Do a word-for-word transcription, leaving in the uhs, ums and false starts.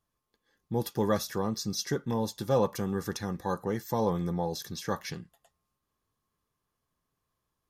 Multiple restaurants and strip malls developed on Rivertown Parkway following the mall's construction.